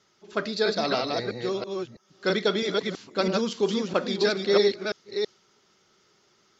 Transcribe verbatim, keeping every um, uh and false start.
फटीचर चालाक है जो कभी कभी कंजूस को भी फटीचर के